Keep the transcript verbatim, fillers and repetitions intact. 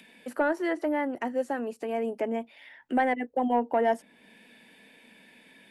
Pues cuando ustedes tengan acceso a mi historia de internet, van a ver cómo colas